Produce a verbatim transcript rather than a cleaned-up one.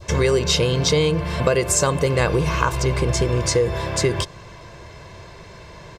really changing, but it's something that we have to continue to to